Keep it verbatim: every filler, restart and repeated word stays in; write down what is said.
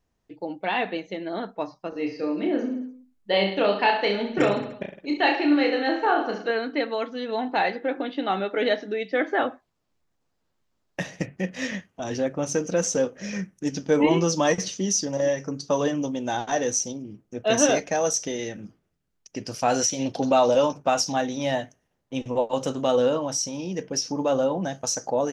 comprar, eu pensei, não, eu posso fazer isso eu mesmo. Daí catei um tronco e tá aqui no meio da minha sala, tô esperando ter força de vontade para continuar meu projeto do It Yourself. Haja concentração. E tu pegou Sim. um dos mais difíceis, né? Quando tu falou em luminária, assim, eu pensei uhum. aquelas que, que tu faz assim com balão, tu passa uma linha em volta do balão, assim, depois fura o balão, né? Passa cola